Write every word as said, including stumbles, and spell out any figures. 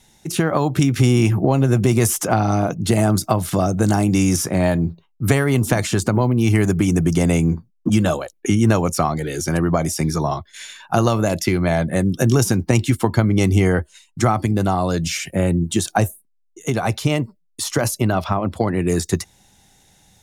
Feature O P P, one of the biggest uh, jams of uh, the nineties and very infectious. The moment you hear the beat in the beginning, you know it. You know what song it is, and everybody sings along. I love that too, man. And and listen, thank you for coming in here, dropping the knowledge, and just I, I can't stress enough how important it is to. T-